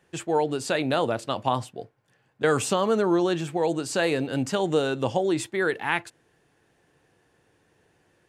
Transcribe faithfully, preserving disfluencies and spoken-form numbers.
religious world that say, no, that's not possible. There are some in the religious world that say, and, until the, the Holy Spirit acts